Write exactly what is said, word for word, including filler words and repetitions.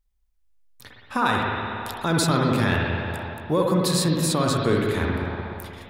Hi, I'm Simon Can. Welcome to Synthesizer Bootcamp.